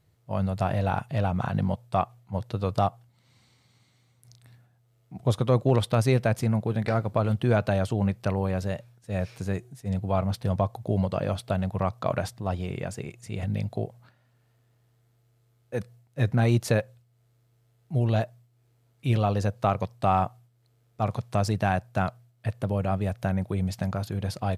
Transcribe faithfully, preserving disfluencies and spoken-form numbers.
voin tota elää elämääni, mutta, mutta tota, koska toi kuulostaa siltä, että siinä on kuitenkin aika paljon työtä ja suunnittelua ja se, se että se, siinä niin kuin varmasti on pakko kuumuta jostain niin kuin rakkaudesta lajiin ja si, siihen niin kuin, että et mä itse, mulle illalliset tarkoittaa, tarkoittaa sitä, että, että voidaan viettää niin kuin ihmisten kanssa yhdessä